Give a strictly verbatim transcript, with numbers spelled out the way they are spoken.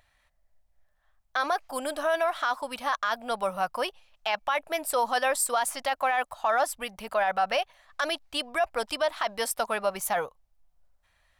আমাক কোনো ধৰণৰ সা-সুবিধা আগনবঢ়োৱাকৈ এপাৰ্টমেণ্ট চৌহদৰ চোৱাচিতা কৰাৰ খৰচ বৃদ্ধি কৰাৰ বাবে আমি তীব্ৰ প্ৰতিবাদ সাব্যস্ত কৰিব বিচাৰোঁ।